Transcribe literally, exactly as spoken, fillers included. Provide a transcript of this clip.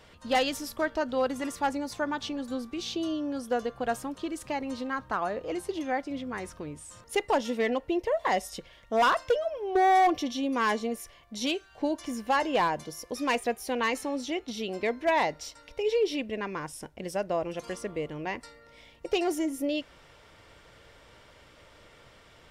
E aí esses cortadores, eles fazem os formatinhos dos bichinhos, da decoração que eles querem de Natal. Eles se divertem demais com isso. Você pode ver no Pinterest. Lá tem um monte de imagens de cookies variados. Os mais tradicionais são os de gingerbread, que tem gengibre na massa. Eles adoram, já perceberam, né? E tem os sneak...